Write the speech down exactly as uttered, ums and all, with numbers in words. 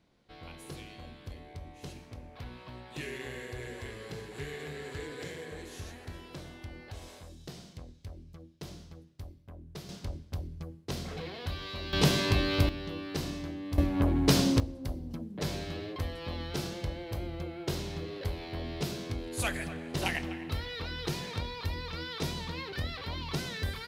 I see she. Yes. Suck it. Suck it.